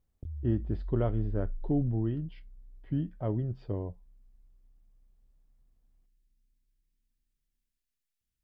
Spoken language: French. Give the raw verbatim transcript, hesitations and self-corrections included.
et était scolarisé à Cowbridge puis à Windsor.